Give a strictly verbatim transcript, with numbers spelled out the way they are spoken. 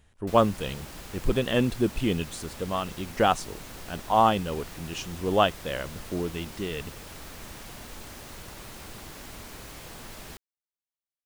For one thing, they put an end to the peonage system on Yggdrasil, and I know what conditions were like there before they did.